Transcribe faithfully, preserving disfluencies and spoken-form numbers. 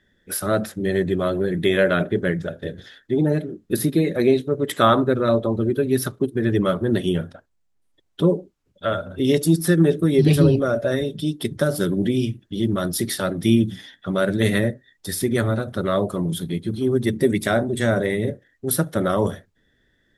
साथ मेरे दिमाग में डेरा डाल के बैठ जाते हैं। लेकिन अगर इसी के अगेंस्ट में कुछ काम कर रहा होता हूँ कभी, तो ये सब कुछ मेरे दिमाग में नहीं आता। तो अ, ये चीज से मेरे को ये भी समझ यही। में आता है कि कितना जरूरी ये मानसिक शांति हमारे लिए है, जिससे कि हमारा तनाव कम हो सके, क्योंकि वो जितने विचार मुझे आ रहे हैं वो सब तनाव है।